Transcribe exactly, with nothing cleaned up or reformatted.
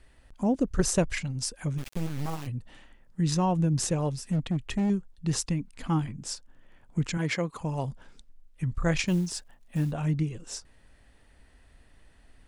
All the perceptions of the human mind resolve themselves into two distinct kinds, which I shall call impressions and ideas.